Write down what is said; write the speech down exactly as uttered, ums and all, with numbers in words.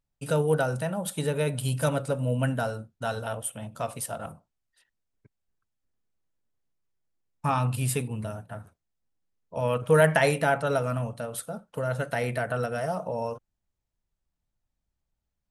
का वो डालते हैं ना, उसकी जगह घी का मतलब मोमन डाल डाल रहा है उसमें काफी सारा। हाँ, घी से गूंदा आटा। और थोड़ा टाइट आटा लगाना होता है उसका, थोड़ा सा टाइट आटा लगाया और